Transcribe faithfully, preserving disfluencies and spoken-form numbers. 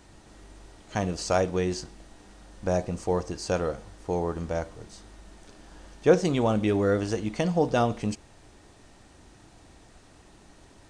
kind of sideways, back and forth, et cetera, forward and backwards. The other thing you want to be aware of is that you can hold down control